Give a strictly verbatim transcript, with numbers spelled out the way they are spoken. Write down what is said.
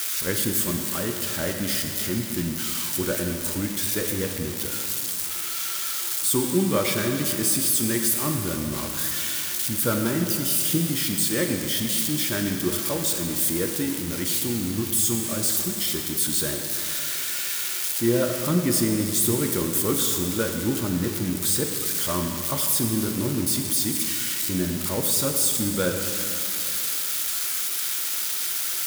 sprechen von altheidnischen Tempeln oder einem Kult der Erdmutter. So unwahrscheinlich es sich zunächst anhören mag, die vermeintlich kindischen Zwergengeschichten scheinen durchaus eine Fährte in Richtung Nutzung als Kultstätte zu sein. Der angesehene Historiker und Volkskundler Johann Nepomuk Sepp kam achtzehnhundertneunundsiebzig in einem Aufsatz über